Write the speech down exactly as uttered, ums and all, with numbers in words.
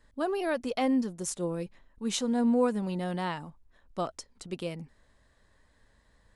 When we are at the end of the story, we shall know more than we know now. But, to begin.